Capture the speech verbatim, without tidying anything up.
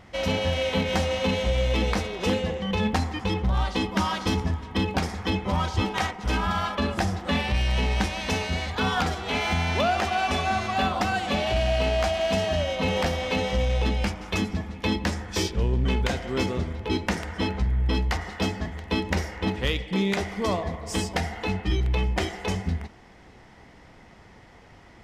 Across